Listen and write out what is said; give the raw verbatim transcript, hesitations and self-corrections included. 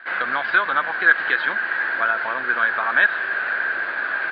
comme lanceur de n'importe quelle application. Voilà, par exemple, vous êtes dans les paramètres.